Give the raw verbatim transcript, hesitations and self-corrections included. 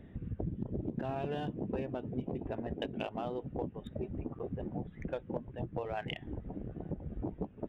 Gala fue magníficamente aclamado por los críticos de música contemporánea.